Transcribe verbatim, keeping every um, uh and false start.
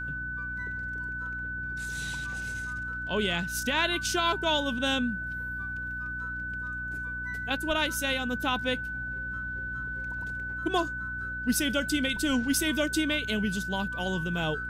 Oh yeah, static shock all of them. That's what I say on the topic. Come on. We saved our teammate too. We saved our teammate and we just locked all of them out.